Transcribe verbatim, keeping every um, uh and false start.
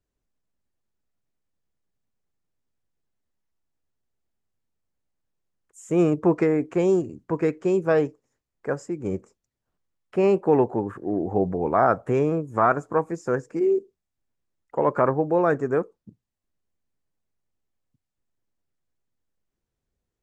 Sim, porque quem, porque quem vai. Que é o seguinte, quem colocou o robô lá tem várias profissões que colocaram o robô lá, entendeu?